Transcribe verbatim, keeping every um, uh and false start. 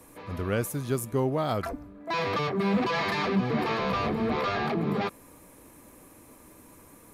And the rest is just go wild.